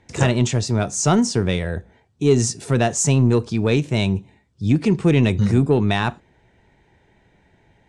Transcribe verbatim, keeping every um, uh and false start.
kind of interesting about Sun Surveyor is for that same Milky Way thing, you can put in a mm. Google map